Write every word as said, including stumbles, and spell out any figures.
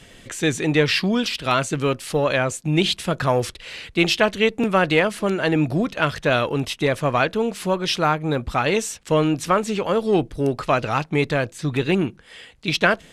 In der Schulstraße wird vorerst nicht verkauft. Den Stadträten war der von einem Gutachter und der Verwaltung vorgeschlagene Preis von zwanzig Euro pro Quadratmeter zu gering. Die Stadt